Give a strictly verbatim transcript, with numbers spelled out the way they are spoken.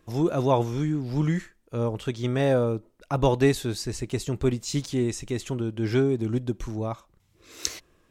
avoir vu, voulu, euh, entre guillemets, euh, aborder ce, ces, ces questions politiques et ces questions de, de jeu et de lutte de pouvoir ?